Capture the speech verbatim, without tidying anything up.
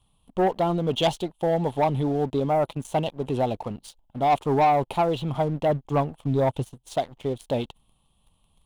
brought down the majestic form of one who awed the American Senate with his eloquence, and after a while carried him home dead drunk from the office of the Secretary of State.